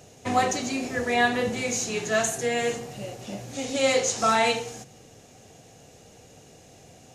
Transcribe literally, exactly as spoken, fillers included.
What did you hear Rhonda do? She adjusted the hitch by